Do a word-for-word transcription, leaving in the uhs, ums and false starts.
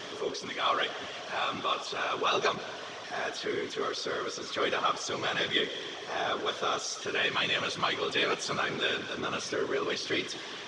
the folks in the gallery. Um, but uh, welcome uh, to, to our service. It's a joy to have so many of you uh, with us today. My name is Michael Davidson. I'm the, the Minister of Railway Street.